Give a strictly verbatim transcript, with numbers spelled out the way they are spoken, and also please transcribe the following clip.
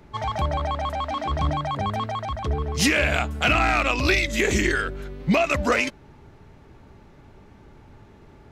Yeah, and I ought to leave you here, mother brain.